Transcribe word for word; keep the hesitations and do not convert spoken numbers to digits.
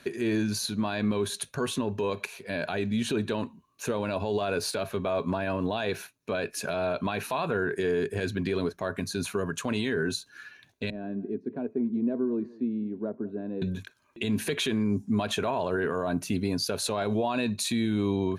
is my most personal book. I usually don't throw in a whole lot of stuff about my own life, but uh, my father is, has been dealing with Parkinson's for over twenty years. And it's the kind of thing that you never really see represented in fiction much at all, or, or on T V and stuff. So I wanted to